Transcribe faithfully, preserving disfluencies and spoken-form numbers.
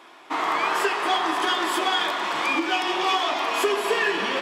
C'est comme les Sky Swag, vous allez voir, c'est